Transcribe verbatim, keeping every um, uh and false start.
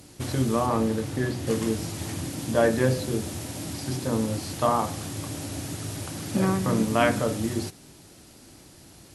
too long, it appears that his digestive system is stopped no. from lack of use.